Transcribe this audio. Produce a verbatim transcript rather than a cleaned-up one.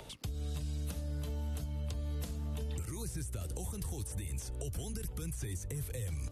Roosterstad Oggendgodsdienst op honderd punt ses F M.